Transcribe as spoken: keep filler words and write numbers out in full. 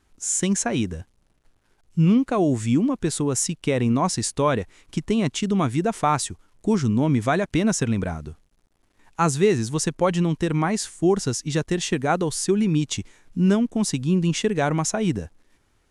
sem saída. Nunca ouvi uma pessoa sequer em nossa história que tenha tido uma vida fácil, cujo nome vale a pena ser lembrado. Às vezes você pode não ter mais forças e já ter chegado ao seu limite, não conseguindo enxergar uma saída.